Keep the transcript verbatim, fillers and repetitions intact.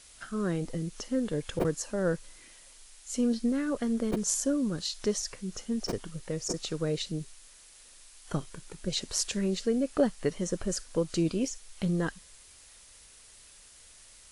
kind and tender towards her, seemed now and then so much discontented with their situation, thought that the bishop strangely neglected his episcopal duties, and not